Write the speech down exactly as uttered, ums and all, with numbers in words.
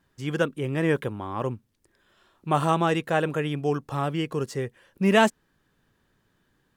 ജീവിതം എങ്ങനെയൊക്കെ മാറും? മഹാമാരിക്കാലം കഴിയുമ്പോൾ ഭാവിയെക്കുറിച്ച് നിരാശ